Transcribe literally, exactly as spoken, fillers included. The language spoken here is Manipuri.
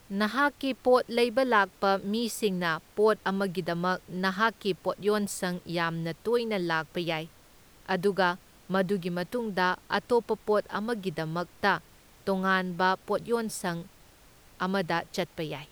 ꯅꯍꯥꯛꯀꯤ ꯄꯣꯠ ꯂꯩꯕ ꯂꯥꯛꯄ ꯃꯤꯁꯤꯡꯅ ꯄꯣꯠ ꯑꯃꯒꯤꯗꯃꯛ ꯅꯍꯥꯛꯀꯤ ꯄꯣꯠꯌꯣꯟꯁꯪ ꯌꯥꯝꯅ ꯇꯣꯏꯅ ꯂꯥꯛꯄ ꯌꯥꯏ, ꯑꯗꯨꯒ ꯃꯗꯨꯒꯤ ꯃꯇꯨꯡꯗ ꯑꯇꯣꯞꯄ ꯄꯣꯠ ꯑꯃꯒꯤꯗꯃꯛꯇ ꯇꯣꯉꯥꯟꯕ ꯄꯣꯠꯌꯣꯟꯁꯪ ꯑꯃꯗ ꯆꯠꯄ ꯌꯥꯏ꯫